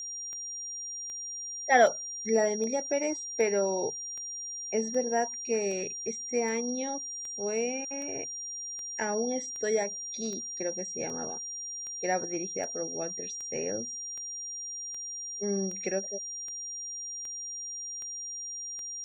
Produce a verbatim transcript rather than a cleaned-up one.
Claro, la de Emilia Pérez, pero es verdad que este año fue Aún estoy aquí, creo que se llamaba, que era dirigida por Walter Sales. Mm, creo que